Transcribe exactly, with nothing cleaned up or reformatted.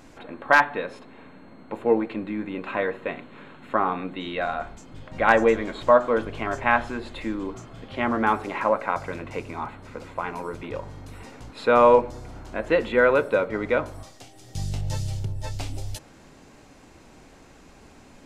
and practiced before we can do the entire thing. From the uh, guy waving a sparkler as the camera passes to the camera mounting a helicopter and then taking off for the final reveal. So that's it, G R Lip Dub, here we go.